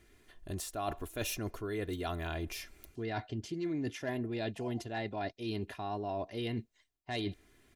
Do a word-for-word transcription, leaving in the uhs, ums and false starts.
and start a professional career at a young age. We are continuing the trend. We are joined today by Ian Carlisle. Ian, how you